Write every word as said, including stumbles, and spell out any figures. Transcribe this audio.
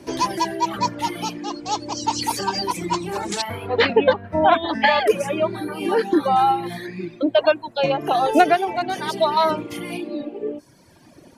Nabigyan ko. Grabe, ayaw ko na yun ba? Ang tagal ko kaya sa... Na ganun-ganun ako ah.